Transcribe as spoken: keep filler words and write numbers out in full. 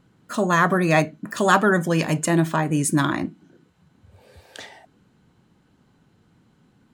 collaboratively, collaboratively identify these nine?